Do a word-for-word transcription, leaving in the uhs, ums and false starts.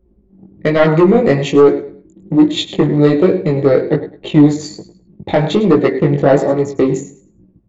An argument ensued, which culminated in the accused punching the victim twice on his face.